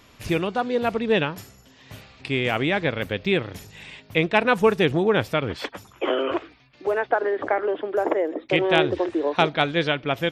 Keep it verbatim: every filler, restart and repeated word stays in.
Mencionó también la primera que había que repetir. Encarna Fuertes, muy buenas tardes. Buenas tardes, Carlos, un placer estar ¿Qué tal, contigo. Alcaldesa? El placer